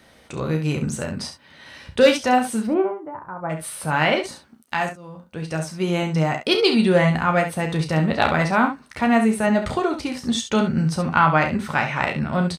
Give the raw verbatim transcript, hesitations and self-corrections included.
gegeben sind. Durch das Wählen der Arbeitszeit, also durch das Wählen der individuellen Arbeitszeit durch deinen Mitarbeiter, kann er sich seine produktivsten Stunden zum Arbeiten freihalten. Und